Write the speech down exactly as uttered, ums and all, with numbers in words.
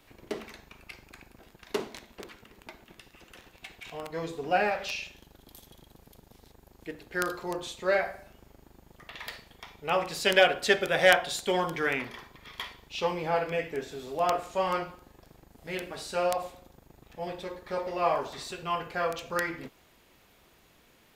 On goes the latch. Get the paracord strap. And I like to send out a tip of the hat to Storm Drain. Show me how to make this. It was a lot of fun. Made it myself. Only took a couple hours just sitting on the couch braiding.